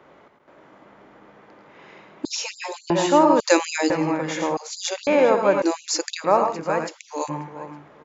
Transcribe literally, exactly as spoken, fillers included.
Я не нашел, домой один пошел. Сожалею об одном, согревал, едва теплом.